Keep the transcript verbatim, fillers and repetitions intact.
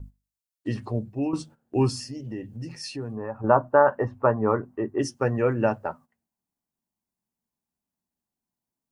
Il compose aussi des dictionnaires latin-espagnol et espagnol-latin.